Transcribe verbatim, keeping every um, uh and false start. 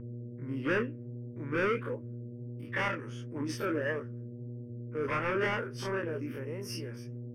Miguel, un médico, y Carlos, un historiador. Nos van a hablar sobre las diferencias